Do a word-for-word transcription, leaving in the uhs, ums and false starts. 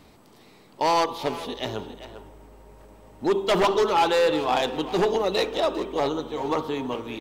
और सबसे अहम मुत्तफ़क़ुन अलैह रिवायत, मुत्तफ़क़ुन अलैह क्या, वो तो हज़रत उमर से भी मरवी